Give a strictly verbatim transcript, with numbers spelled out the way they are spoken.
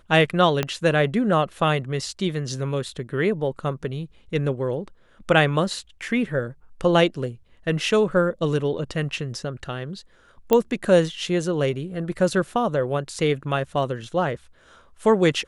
I acknowledge that I do not find Miss Stevens the most agreeable company in the world, but I must treat her politely and show her a little attention sometimes, both because she is a lady and because her father once saved my father's life, for which